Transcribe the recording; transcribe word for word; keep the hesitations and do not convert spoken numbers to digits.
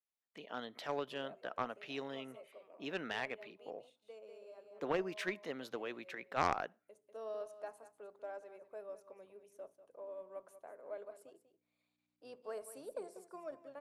the unintelligent, the unappealing, even MAGA people. The way we treat them is the way we treat God. Estos casas productoras de videojuegos como Ubisoft o Rockstar o algo así. Y pues sí, ese es como el plan